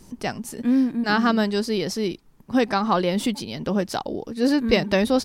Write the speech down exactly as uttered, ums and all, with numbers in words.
这样子，嗯嗯嗯，然后他们就是也是会刚好连续几年都会找我，就是等于说